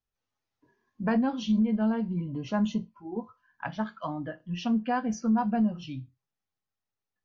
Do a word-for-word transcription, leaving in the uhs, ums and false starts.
Banerjee naît dans la ville de Jamshedpur, à Jharkhand, de Shankar et Soma Banerjee.